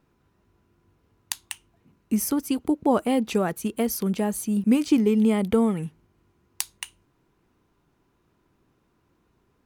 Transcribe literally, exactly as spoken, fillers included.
Ìsọtí púpọ̀ ẹ̀jọ àti ẹ̀sán já sí méjìléláàádọ́rin.